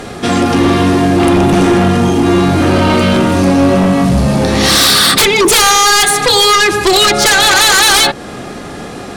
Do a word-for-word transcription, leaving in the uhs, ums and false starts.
And just for fortune.